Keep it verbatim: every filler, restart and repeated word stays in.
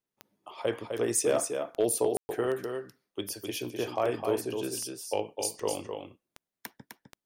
Hypoplasia also occurred with sufficiently high dosages of estrone.